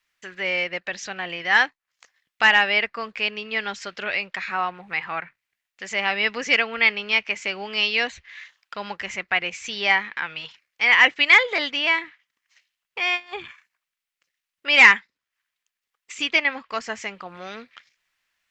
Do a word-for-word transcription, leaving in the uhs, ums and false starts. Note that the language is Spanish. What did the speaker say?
de, de personalidad para ver con qué niño nosotros encajábamos mejor. Entonces a mí me pusieron una niña que según ellos como que se parecía a mí. Eh, Al final del día, eh, mira, sí tenemos cosas en común